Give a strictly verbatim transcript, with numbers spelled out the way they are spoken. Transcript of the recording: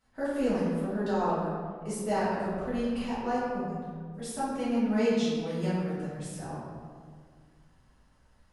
Her feeling for her dog is that of a pretty cat-like woman for something enragingly younger than herself.